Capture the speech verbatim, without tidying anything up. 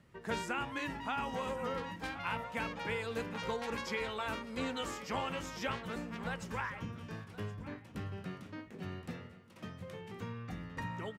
Cause I'm in power. I've got bail if we go to jail. I mean us, join us jumping. That's right. Don't